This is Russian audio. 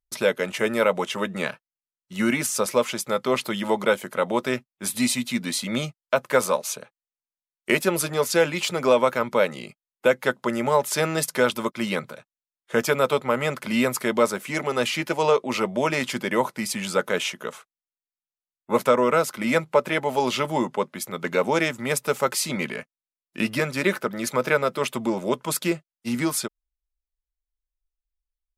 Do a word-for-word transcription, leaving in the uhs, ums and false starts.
после окончания рабочего дня. Юрист, сославшись на то, что его график работы с десяти до семи, отказался. Этим занялся лично глава компании, так как понимал ценность каждого клиента, хотя на тот момент клиентская база фирмы насчитывала уже более четырёх тысяч заказчиков. Во второй раз клиент потребовал живую подпись на договоре вместо факсимиле, и гендиректор, несмотря на то, что был в отпуске, явился